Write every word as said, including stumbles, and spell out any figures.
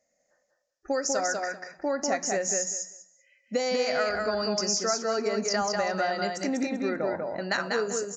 Poor Sark, poor Texas. They, they are going, going to struggle against, against Alabama, Alabama, and it's going to be brutal. brutal. And that, and that was